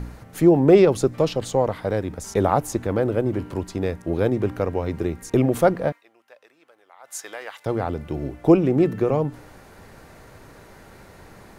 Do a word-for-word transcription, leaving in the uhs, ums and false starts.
فيهم مية وستاشر سعر حراري بس. العدس كمان غني بالبروتينات وغني بالكربوهيدرات. المفاجأة إنه تقريبا العدس لا يحتوي على الدهون. كل مية جرام